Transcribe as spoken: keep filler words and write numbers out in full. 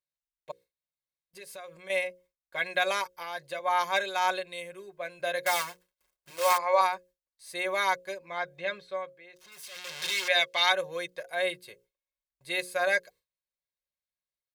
राज्यसभमे कंडला आ जवाहरलाल नेहरू बन्दरगाह नौहवा सेवाक माध्यमसँ बेसी समुद्री व्यापार होइत अछि जे सड़क